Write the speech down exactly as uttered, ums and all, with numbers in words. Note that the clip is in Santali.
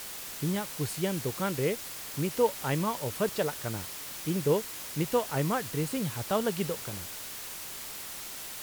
ᱤᱧᱟᱹᱜ ᱠᱩᱥᱤᱭᱟᱱ ᱫᱳᱠᱟᱱ ᱨᱮ ᱱᱤᱛᱚᱜ ᱟᱭᱢᱟ ᱚᱯᱷᱟᱨ ᱪᱟᱞᱟᱜ ᱠᱟᱱᱟ ᱾ ᱤᱧ ᱫᱚ ᱱᱤᱛᱚᱜ ᱟᱭᱢᱟ ᱰᱨᱮᱥᱤᱧ ᱦᱟᱛᱟᱣ ᱞᱟᱹᱜᱤᱫᱚᱜ ᱠᱟᱱᱟ ᱾